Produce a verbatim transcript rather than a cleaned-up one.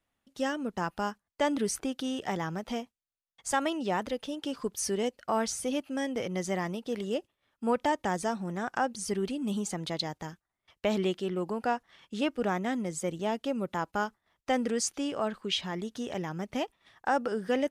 کیا موٹاپا تندرستی کی علامت ہے؟ سامعین، یاد رکھیں کہ خوبصورت اور صحت مند نظر آنے کے لیے موٹا تازہ ہونا اب ضروری نہیں سمجھا جاتا۔ پہلے کے لوگوں کا یہ پرانا نظریہ کہ موٹاپا تندرستی اور خوشحالی کی علامت ہے، اب غلط